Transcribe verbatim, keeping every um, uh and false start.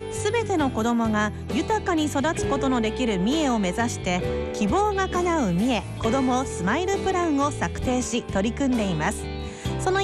すべての子どもが豊かに育つことのできる三重を目指して希望が叶う三重子どもスマイルプランを策定し取り組んでいます。